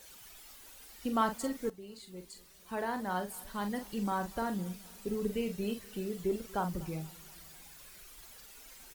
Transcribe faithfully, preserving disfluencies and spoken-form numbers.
ਹਿਮਾਚਲ ਪ੍ਰਦੇਸ਼ ਵਿੱਚ ਹੜ੍ਹਾਂ ਨਾਲ ਸਥਾਨਕ ਇਮਾਰਤਾਂ ਨੂੰ ਰੁੜ੍ਹਦੇ ਦੇਖ ਕੇ ਦਿਲ ਕੰਬ ਗਿਆ।